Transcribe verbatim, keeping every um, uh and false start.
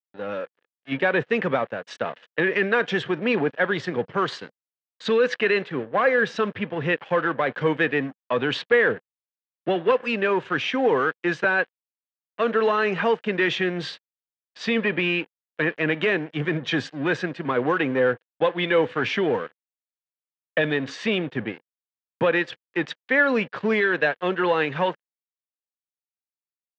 The you got to think about that stuff, and, and not just with me, with every single person. So let's get into it. Why are some people hit harder by COVID and others spared? Well, what we know for sure is that underlying health conditions seem to be, and, and again, even just listen to my wording there, what we know for sure, and then seem to be. But it's it's fairly clear that underlying health